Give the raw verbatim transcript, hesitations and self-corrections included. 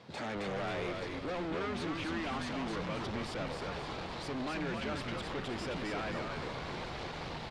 Timing right. Well, nerves and curiosity were about to be settled. Some minor adjustments quickly set the idol.